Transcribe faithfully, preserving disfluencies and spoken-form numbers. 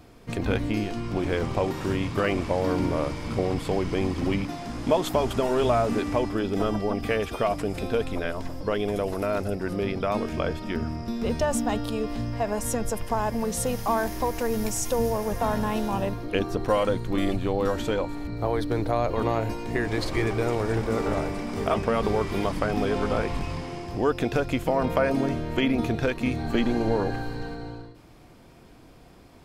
Kentucky, we have poultry, grain farm, uh, corn, soybeans, wheat. Most folks don't realize that poultry is the number one cash crop in Kentucky now, bringing in over nine hundred million dollars last year. It does make you have a sense of pride when we see our poultry in the store with our name on it. It's a product we enjoy ourselves. I've always been taught we're not here just to get it done, we're here to do it right. I'm proud to work with my family every day. We're a Kentucky farm family, feeding Kentucky, feeding the world.